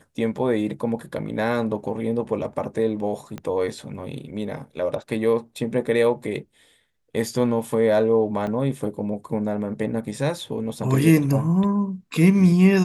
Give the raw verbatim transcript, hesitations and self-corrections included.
tiempo de ir como que caminando, corriendo por la parte del bosque y todo eso, ¿no? Y mira, la verdad es que yo siempre creo que esto no fue algo humano y fue como que un alma en pena quizás, o nos han querido Oye, tomar. no, qué miedo.